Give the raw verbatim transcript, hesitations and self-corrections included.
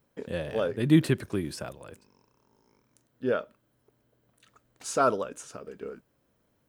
Yeah, like, they do typically use satellites. Yeah. Satellites is how they do it.